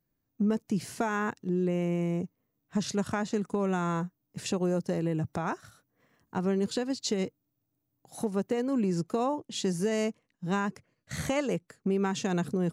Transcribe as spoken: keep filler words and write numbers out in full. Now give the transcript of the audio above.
מטיפה להשלכה של כל האפשרויות האלה לפח, אבל אני חושבת שחובתנו לזכור שזה רק חלק ממה שאנחנו